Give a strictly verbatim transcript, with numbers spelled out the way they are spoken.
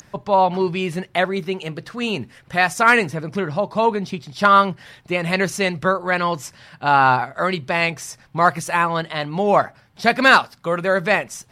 football, movies, and everything in between. Past signings have included Hulk Hogan, Cheech and Chong, Dan Henderson, Burt Reynolds, uh, Ernie Banks, Marcus Allen, and more. Check them out. Go to their events.